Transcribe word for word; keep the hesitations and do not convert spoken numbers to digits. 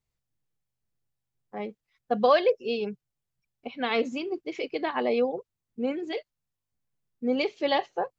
أي. طب بقولك ايه، احنا عايزين نتفق كده على يوم ننزل نلف لفة